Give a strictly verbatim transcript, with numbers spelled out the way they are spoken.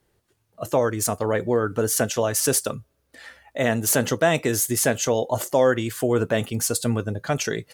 authority is not the right word, but a centralized system. And the central bank is the central authority for the banking system within a country.